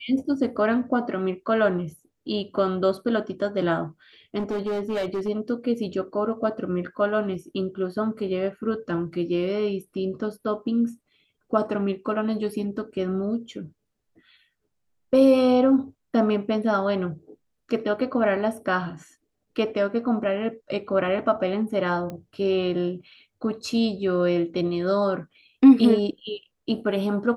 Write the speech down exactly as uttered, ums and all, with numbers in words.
Esto se cobran cuatro mil colones y con dos pelotitas de helado. Entonces yo decía, yo siento que si yo cobro cuatro mil colones, incluso aunque lleve fruta, aunque lleve distintos toppings, cuatro mil colones yo siento que es mucho. Pero también pensaba, bueno, que tengo que cobrar las cajas, que tengo que comprar el, eh, cobrar el papel encerado, que el cuchillo, el tenedor, Ujú. y, y, y, por ejemplo,